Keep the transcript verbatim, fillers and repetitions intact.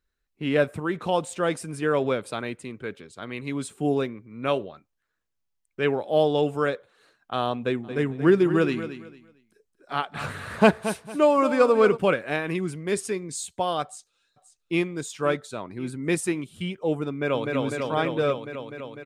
He had three called strikes and zero whiffs on eighteen pitches. I mean, he was fooling no one. They were all over it. Um, they, they, they really, really, really, really uh, no, the other way to put it. And he was missing spots in the strike zone. He was missing heat over the middle. Middle, he was middle, trying middle, to middle, middle, middle.